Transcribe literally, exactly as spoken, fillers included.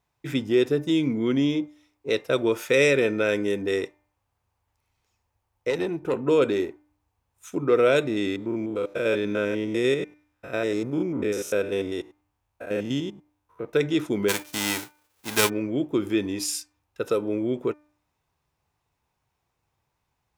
fijetati nguni e tago feere nange nde enen toɗɗoɗe fuɗɗorade ɗum nange ay ɗum ɓe sanenge ayi ko tagi fu mercure ɗiɗaɓo ngu ko Vénus tataɓo ngu ko